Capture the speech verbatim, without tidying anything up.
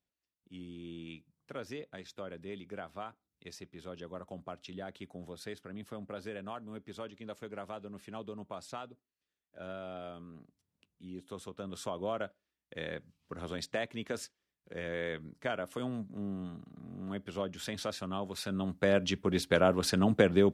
E trazer a história dele, gravar esse episódio agora, compartilhar aqui com vocês, para mim foi um prazer enorme, um episódio que ainda foi gravado no final do ano passado, uh, e estou soltando só agora, é, por razões técnicas. É, cara, foi um, um, um episódio sensacional, você não perde por esperar, você não perdeu